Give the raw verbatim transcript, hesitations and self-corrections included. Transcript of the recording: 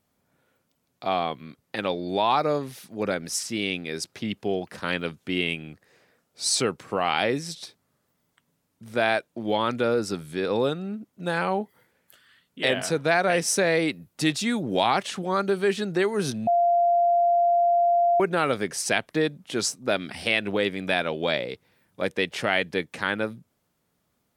Um, and a lot of what I'm seeing is people kind of being surprised that Wanda is a villain now. Yeah. And to that I say, did you watch WandaVision? There was no would not have accepted just them hand waving that away. Like they tried to kind of